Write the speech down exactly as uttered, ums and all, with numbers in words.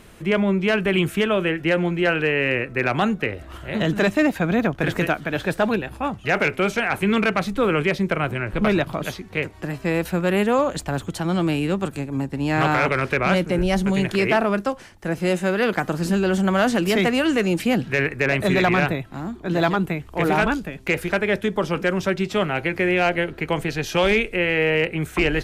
Día Mundial del Infiel o del Día Mundial de, del Amante, ¿eh? El trece de febrero, pero, trece... Es que, pero es que está muy lejos. Ya, pero todo eso, haciendo un repasito de los días internacionales. ¿Qué muy pasa? Lejos. Así, ¿qué? trece de febrero, estaba escuchando, no me he ido porque me tenía no, claro que no te vas, me tenías no muy inquieta, Roberto. trece de febrero, el catorce es el de los enamorados, el día sí. anterior el del infiel. De, de la infidelidad. El del amante. Ah, el del amante. O la amante. Que fíjate que estoy por sortear un salchichón a aquel que diga que, que confiese, soy eh, infiel.